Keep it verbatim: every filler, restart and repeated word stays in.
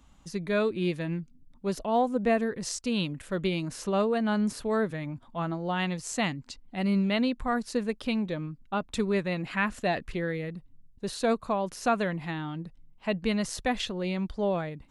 Years ago even, was all the better esteemed for being slow and unswerving on a line of scent, and in many parts of the kingdom, up to within half that period, the so-called southern hound had been especially employed.